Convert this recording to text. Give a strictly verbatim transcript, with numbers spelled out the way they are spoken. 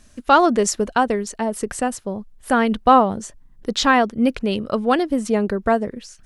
He followed this with others as successful, signed Boz, the child nickname of one of his younger brothers.